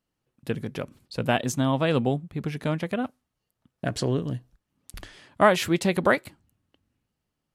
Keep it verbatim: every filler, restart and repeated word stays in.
did a good job. So that is now available. People should go and check it out. Absolutely. All right, should we take a break?